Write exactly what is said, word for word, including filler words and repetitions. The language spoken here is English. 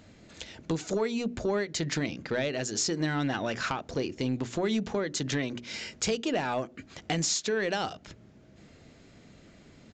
Before you pour it to drink, right, as it's sitting there on that like hot plate thing, before you pour it to drink, take it out and stir it up.